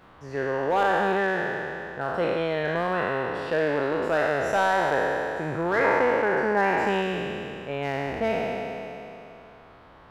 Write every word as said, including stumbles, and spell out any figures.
zero water heater. And I'll take you in a moment and show you what it looks like inside, but it's a great thing for two nineteen, and okay.